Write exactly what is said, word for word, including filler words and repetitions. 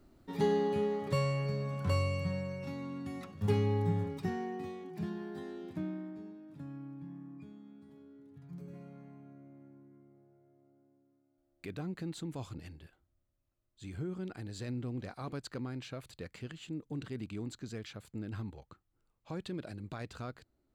Gedanken zum Wochenende. Sie hören eine Sendung der Arbeitsgemeinschaft der Kirchen- und Religionsgesellschaften in Hamburg. Heute mit einem Beitrag